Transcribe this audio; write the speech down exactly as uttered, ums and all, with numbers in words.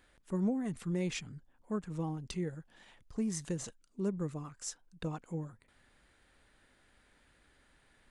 For more information or to volunteer, please visit LibriVox dot org.